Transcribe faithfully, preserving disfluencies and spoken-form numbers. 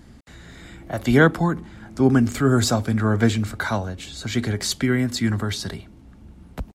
At the airport, the woman threw herself into her vision for college so she could experience university.